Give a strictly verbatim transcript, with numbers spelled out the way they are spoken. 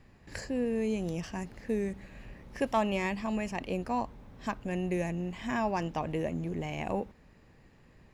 คืออย่างงี้ค่ะคือคือตอนเนี้ยทางบริษัทเองก็หักเงินเดือนห้าวันต่อเดือนอยู่แล้ว